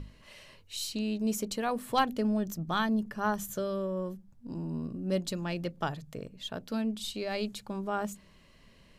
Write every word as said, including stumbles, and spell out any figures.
și ni se cerau foarte mulți bani ca să mergem mai departe. Și atunci aici cumva